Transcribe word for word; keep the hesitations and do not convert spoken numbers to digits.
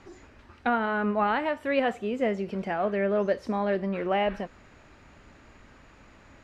Um, well, I have three Huskies, as you can tell. They're a little bit smaller than your Labs.